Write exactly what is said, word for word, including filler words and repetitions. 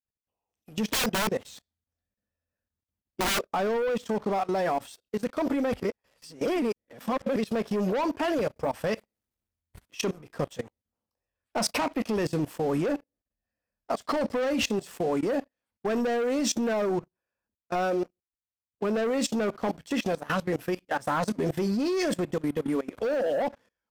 You just don't do this. You know, I always talk about layoffs. Is the company making it? If it's making one penny of profit, it shouldn't be cutting. That's capitalism for you. That's corporations for you. When there is no, um, when there is no competition, as there has been for, as there hasn't been for years with W W E, or